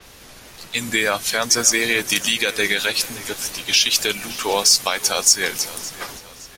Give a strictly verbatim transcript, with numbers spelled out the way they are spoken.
In der Fernsehserie "Die Liga der Gerechten" wird die Geschichte Luthors weitererzählt.